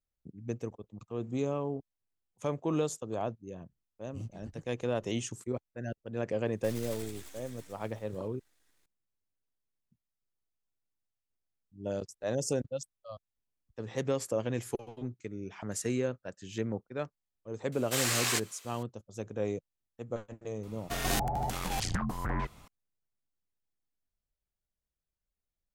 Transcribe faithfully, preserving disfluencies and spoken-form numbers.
البنت اللي كنت مرتبط بيها و- وفاهم كله يا اسطى بيعدي يعني. فاهم يعني انت كده كده هتعيش، وفي واحد تاني هتغني لك اغاني تانية، وفاهم هتبقى حاجه حلوه قوي. لا يا اسطى، يعني مثلا انت يا اسطى، انت بتحب يا اسطى اغاني الفونك الحماسيه بتاعت الجيم وكده، ولا بتحب الاغاني الهاديه اللي تسمعها وانت في مزاج رايق؟ بتحب اغاني نوع؟